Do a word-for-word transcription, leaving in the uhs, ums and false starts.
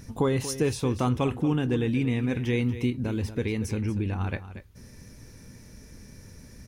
Queste soltanto alcune delle linee emergenti dall'esperienza giubilare.